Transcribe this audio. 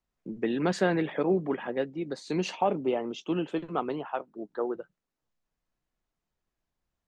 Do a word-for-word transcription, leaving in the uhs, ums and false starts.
بالمثلا الحروب والحاجات دي، بس مش حرب يعني، مش طول الفيلم عمالين يحاربوا والجو ده.